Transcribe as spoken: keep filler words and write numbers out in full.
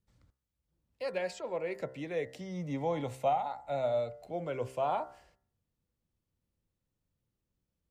E adesso vorrei capire chi di voi lo fa, eh, come lo fa.